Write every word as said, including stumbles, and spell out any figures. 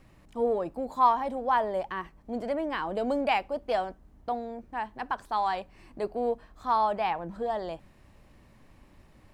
โอ้ยกูคอให้ทุกวันเลยอะมึงจะได้ไม่เหงาเดี๋ยวมึงแดกก๋วยเตี๋ยวตรงหน้าปากซอยเดี๋ยวกูคอแดกเป็นเพื่อนเลย